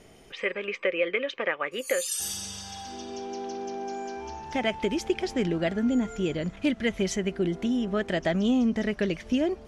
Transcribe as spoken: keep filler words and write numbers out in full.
Observa el historial de los paraguayitos. Características del lugar donde nacieron, el proceso de cultivo, tratamiento, recolección